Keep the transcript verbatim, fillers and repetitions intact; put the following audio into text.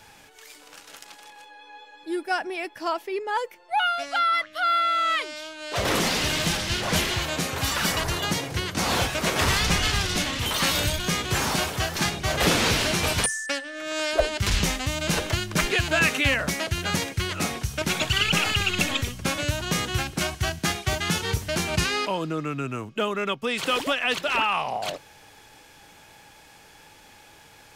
You got me a coffee mug? Robot punch! Get back here! Oh, no, no, no, no. No, no, no, please don't play. Ow!